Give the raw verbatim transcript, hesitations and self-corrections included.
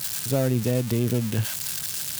He's already dead, David.